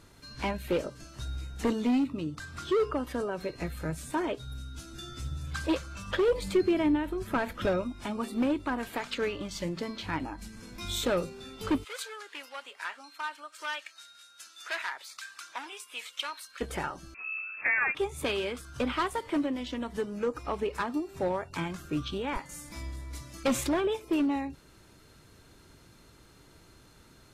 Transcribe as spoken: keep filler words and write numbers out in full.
and failed. Believe me, you gotta love it at first sight. It claims to be an iPhone five clone and was made by the factory in Shenzhen, China. So, could this really be what the iPhone five looks like? Perhaps. Only Steve Jobs could tell. All I can say is, it has a combination of the look of the iPhone four and three G S. It's slightly thinner,